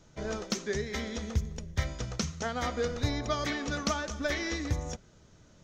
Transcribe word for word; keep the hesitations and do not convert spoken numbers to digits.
every day, and I believe I'm in the right place.